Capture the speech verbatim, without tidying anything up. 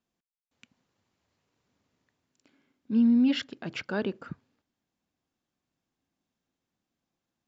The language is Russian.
мимимишки очкарик